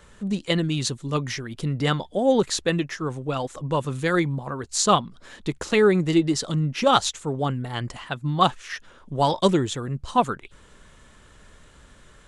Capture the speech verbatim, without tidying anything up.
The enemies of luxury condemn all expenditure of wealth above a very moderate sum, declaring that it is unjust for one man to have much, while others are in poverty.